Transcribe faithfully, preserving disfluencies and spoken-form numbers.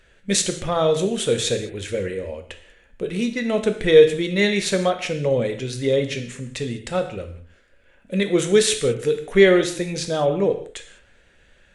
Mister Piles also said it was very odd, but he did not appear to be nearly so much annoyed as the agent from Tillietudlem, and it was whispered that, queer as things now looked,